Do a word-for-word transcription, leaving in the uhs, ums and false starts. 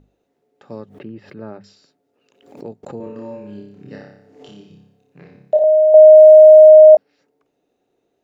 tortillas, okonomiyaki